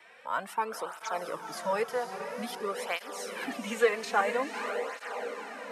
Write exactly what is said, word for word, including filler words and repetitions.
anfangs und wahrscheinlich auch bis heute nicht nur Fans dieser Entscheidung.